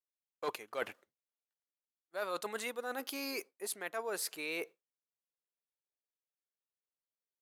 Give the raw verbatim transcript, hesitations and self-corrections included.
Okay, got it. वैभव, तो मुझे ये बताना कि इस मेटावर्स के